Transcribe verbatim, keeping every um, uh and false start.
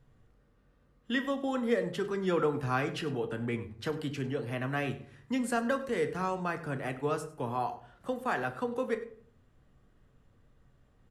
Liverpool hiện chưa có nhiều động thái chiêu mộ tân binh trong kỳ chuyển nhượng hè năm nay, nhưng giám đốc thể thao Michael Edwards của họ không phải là không có việc